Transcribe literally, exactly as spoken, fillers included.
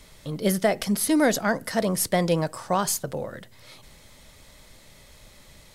is that consumers aren't cutting spending across the board.